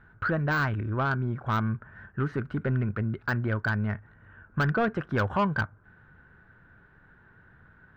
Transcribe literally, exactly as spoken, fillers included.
เพื่อนได้หรือว่ามีความรู้สึกที่เป็นหนึ่งเป็นอันเดียวกันเนี่ยมันก็จะเกี่ยวข้องกับ